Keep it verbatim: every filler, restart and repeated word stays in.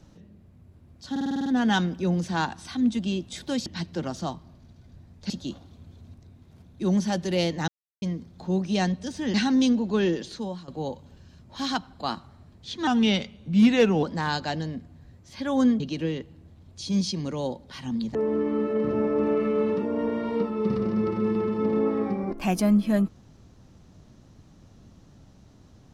천안함 용사 삼주기 추도시 받들어서 대기 용사들의 남긴 고귀한 뜻을 대한민국을 수호하고 화합과 희망의 미래로 나아가는 새로운 계기를 진심으로 바랍니다. 대전현